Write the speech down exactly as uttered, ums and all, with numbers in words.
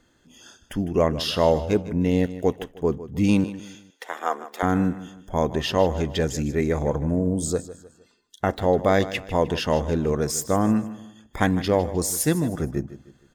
تورانشاه ابن قطب الدین تهمتن پادشاه جزیره هرمز، اتابک پادشاه لرستان، پنجاه و سه مورد